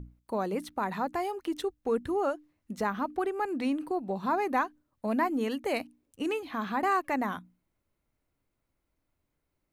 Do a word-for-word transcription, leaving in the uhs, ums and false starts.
College ᱯᱟᱲᱦᱟᱣ ᱛᱟᱭᱚᱢ ᱠᱤᱪᱷᱩ ᱯᱟᱹᱴᱷᱩᱣᱟᱹ ᱡᱟᱦᱟᱸ ᱯᱚᱨᱤᱢᱟᱱ ᱨᱤᱱ ᱠᱚ ᱵᱚᱦᱟᱣ ᱮᱫᱟ ᱚᱱᱟ ᱧᱮᱞᱛᱮ ᱤᱧᱤᱧ ᱦᱟᱦᱟᱲᱟ ᱟᱠᱟᱱᱟ ᱾